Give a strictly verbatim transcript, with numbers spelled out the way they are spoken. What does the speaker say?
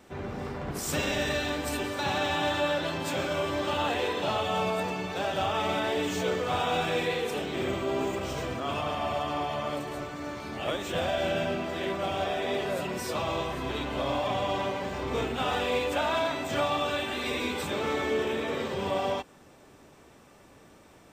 Since it fell into my lot that I should write and you should not, I gently rise and softly call, good night and joy be to you all.